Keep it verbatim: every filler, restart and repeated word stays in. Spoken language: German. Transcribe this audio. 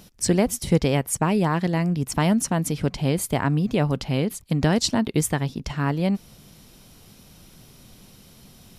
Zuletzt führte er zwei Jahre lang die zweiundzwanzig Hotels der Amedia Hotels in Deutschland, Österreich, Italien